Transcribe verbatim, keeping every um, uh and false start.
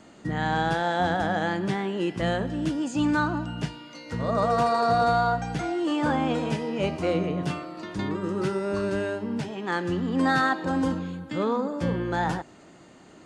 長い旅路の恋を得て船が港に止まる